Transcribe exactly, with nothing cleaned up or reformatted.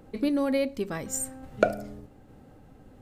Redmi Note eight device.